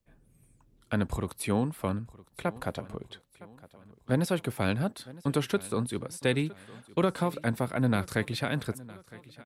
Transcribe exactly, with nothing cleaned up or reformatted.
Eine Produktion von Klappkatapult. Wenn es euch gefallen hat, unterstützt uns über Steady oder kauft einfach eine nachträgliche Eintrittskarte.